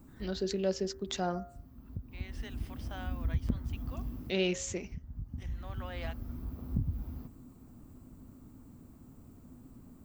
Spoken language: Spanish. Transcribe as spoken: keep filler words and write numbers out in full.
No sé si lo has escuchado. ¿Qué es el Forza Horizon cinco? Ese. No lo he